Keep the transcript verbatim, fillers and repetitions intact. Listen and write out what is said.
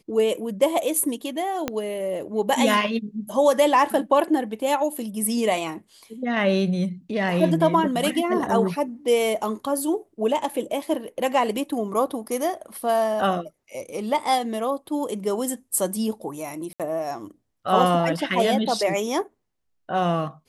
و- واداها اسم كده و- وبقى يا ي- عيني. هو ده اللي عارفه البارتنر بتاعه في الجزيره يعني. يا عيني يا لحد عيني طبعا ده ما وحشة رجع او قوي. حد انقذه، ولقى في الاخر رجع لبيته ومراته وكده، ف اه. لقى مراته اتجوزت صديقه يعني، ف خلاص اه عايشه الحياة حياه مشيت. طبيعيه. اه.